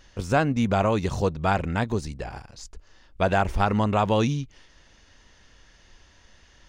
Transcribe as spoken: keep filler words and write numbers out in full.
فرزندی برای خود بر نگزیده است و در فرمان روایی